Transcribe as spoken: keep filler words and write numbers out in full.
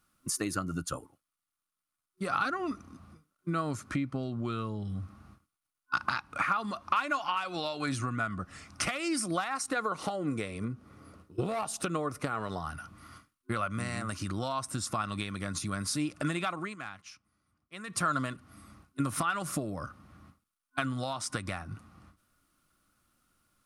and stays under the total. Yeah, I don't know if people will. I, how I know I will always remember K's last ever home game, lost to North Carolina. You're like, man, like he lost his final game against U N C, and then he got a rematch in the tournament in the Final Four and lost again.